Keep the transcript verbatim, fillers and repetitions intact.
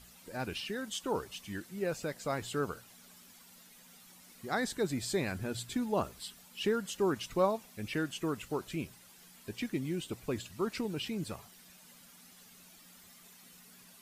to add a shared storage to your E S X i server. The iSCSI SAN has two L U Ns, Shared Storage twelve and Shared Storage fourteen, that you can use to place virtual machines on.